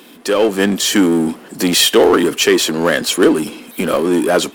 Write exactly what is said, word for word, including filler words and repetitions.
delve into the story of Chasing Rents, really, you know, as a